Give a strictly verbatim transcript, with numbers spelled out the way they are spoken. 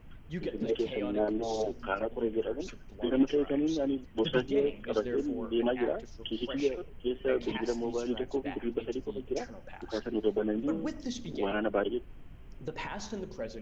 You get the chaotic source of blood drives. The bidet is therefore an act of repression that casts these threats back into the eternal past. But with this bidet, the past and the present